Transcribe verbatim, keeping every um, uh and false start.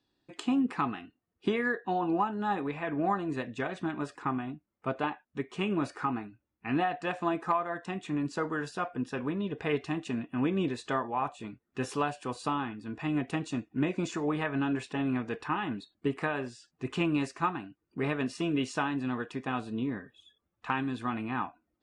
the king coming. Here on one night we had warnings that judgment was coming, but that the king was coming. And that definitely caught our attention and sobered us up and said we need to pay attention and we need to start watching the celestial signs and paying attention, making sure we have an understanding of the times because the king is coming. We haven't seen these signs in over two thousand years. Time is running out.